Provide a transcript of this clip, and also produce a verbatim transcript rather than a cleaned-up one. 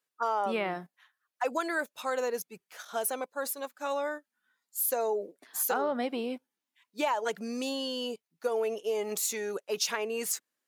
Um, yeah. I wonder if part of that is because I'm a person of color. So, so oh, maybe. Yeah, like me going into a Chinese